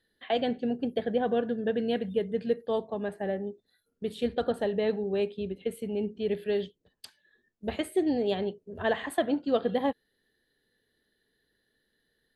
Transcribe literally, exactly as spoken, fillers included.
حاجة انت ممكن تاخديها برضو من باب ان هي بتجدد لك طاقة مثلا، بتشيل طاقة سلبية جواكي، بتحسي ان انت ريفريش. بحس ان يعني على حسب انت واخداها.